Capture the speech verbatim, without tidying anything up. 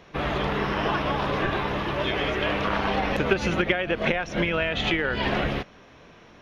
That this is the guy that passed me last year.